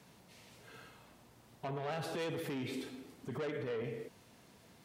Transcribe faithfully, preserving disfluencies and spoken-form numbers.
On the last day of the feast, the great day,